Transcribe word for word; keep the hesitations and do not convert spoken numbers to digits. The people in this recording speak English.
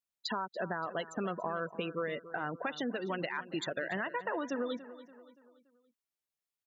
talked about like some of our favorite um, questions that we wanted to ask each other. And I thought that was a really